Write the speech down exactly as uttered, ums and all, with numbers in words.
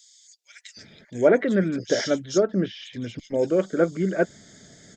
ولكن ال إحنا دلوقتي مش مش موضوع اختلاف جيل قد